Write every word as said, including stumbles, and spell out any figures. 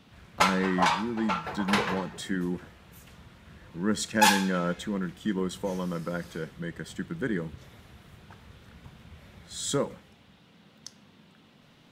I really didn't want to risk having uh, two hundred kilos fall on my back to make a stupid video. So,